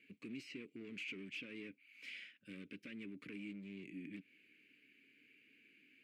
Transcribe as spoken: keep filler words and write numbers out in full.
Комісія ООН, що вивчає питання в Україні від